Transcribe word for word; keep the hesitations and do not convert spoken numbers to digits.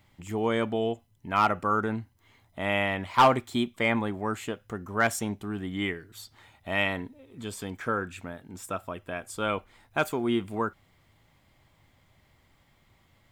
enjoyable, not a burden, and how to keep family worship progressing through the years, and just encouragement and stuff like that. So that's what we've worked